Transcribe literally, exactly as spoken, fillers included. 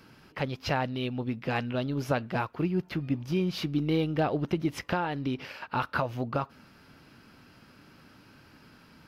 kanye cyane mu biganiro anyuzaga kuri YouTube byinshi binenga ubutegetsi kandi akavuga